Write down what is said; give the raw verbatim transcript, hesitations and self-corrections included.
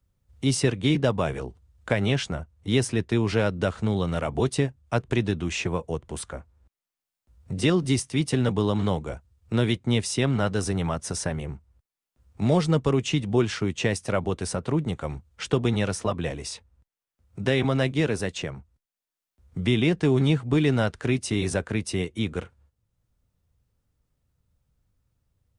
И Сергей добавил: конечно, если ты уже отдохнула на работе от предыдущего отпуска. Дел действительно было много, но ведь не всем надо заниматься самим. Можно поручить большую часть работы сотрудникам, чтобы не расслаблялись. Да и манагеры зачем? Билеты у них были на открытие и закрытие игр.